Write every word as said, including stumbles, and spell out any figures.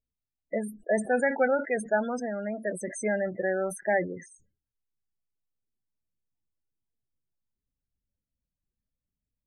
¿Estás de acuerdo que estamos en una intersección entre dos calles?